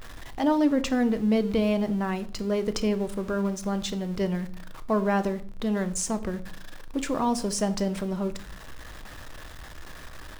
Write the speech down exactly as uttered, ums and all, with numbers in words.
and only returned at midday and at night to lay the table for Berwin's luncheon and dinner, or rather dinner and supper, which were also sent in from the hotel.